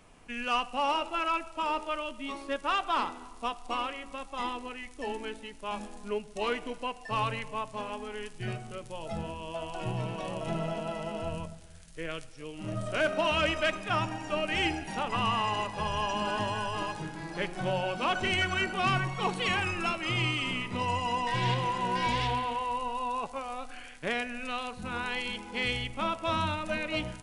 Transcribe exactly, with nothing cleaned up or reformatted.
La papera al papero disse papà, pappari papaveri come si fa? Non puoi tu pappari papaveri disse papà. E aggiunse poi beccando l'insalata, che cosa ti vuoi far, così è la vita. E lo sai che i papaveri